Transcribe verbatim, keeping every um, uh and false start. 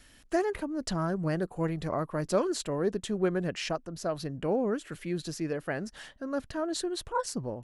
Then had come the time when, according to Arkwright's own story, the two women had shut themselves indoors, refused to see their friends, and left town as soon as possible.